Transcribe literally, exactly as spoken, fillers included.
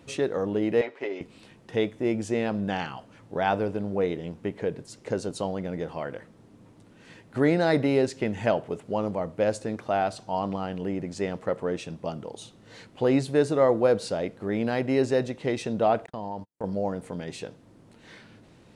or lead A P, take the exam now rather than waiting because it's, because it's only going to get harder. Green Ideas can help with one of our best-in-class online lead exam preparation bundles. Please visit our website, green ideas education dot com, for more information.